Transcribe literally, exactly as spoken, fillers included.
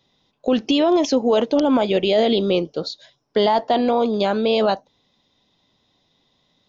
Cultivan en sus huertos la mayoría de alimentos: plátano, ñame, batata.